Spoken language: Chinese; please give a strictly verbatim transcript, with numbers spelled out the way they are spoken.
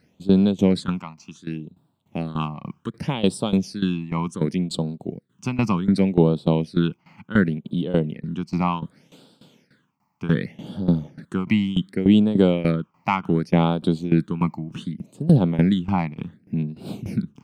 就是那时候香港其实呃不太算是有走进中国，真的走进中国的时候是二零一二年，你就知道，对，嗯、隔壁隔壁那个大国家就是多么孤僻，真的还蛮厉害的，嗯。